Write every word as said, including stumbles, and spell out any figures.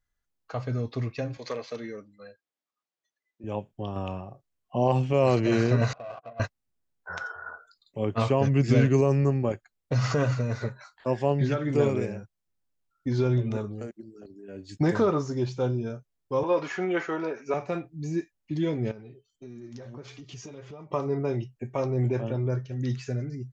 Kafede otururken fotoğrafları gördüm ben. Yapma. Ah be abi. Bak Ah şu be, an bir güzel. duygulandım bak. Kafam Güzel gitti günlerdi oraya. ya. Güzel Vallahi günlerdi. güzel günlerdi ya Ne cidden. kadar hızlı geçti Ali ya. Vallahi düşününce şöyle zaten bizi biliyorsun yani. Ee, yaklaşık iki sene falan pandemiden gitti. Pandemi deprem derken bir iki senemiz gitti.